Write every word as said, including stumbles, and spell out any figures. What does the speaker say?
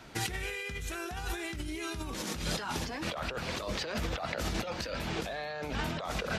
Keeps loving you. Doctor. Doctor. Doctor. Doctor. Doctor. And doctor.